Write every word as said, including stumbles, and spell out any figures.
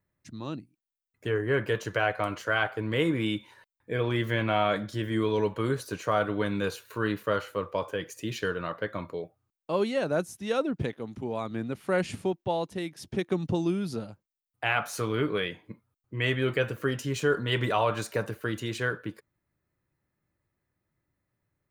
money. There you go. Get you back on track, and maybe it'll even uh, give you a little boost to try to win this free Fresh Football Takes t-shirt in our Pick'em pool. Oh, yeah, that's the other Pick'em pool I'm in, the Fresh Football Takes Pick'em Palooza. Absolutely. Maybe you'll get the free t-shirt. Maybe I'll just get the free t-shirt because